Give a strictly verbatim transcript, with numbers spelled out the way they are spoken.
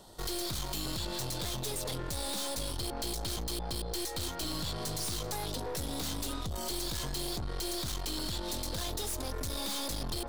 Like it's magnetic.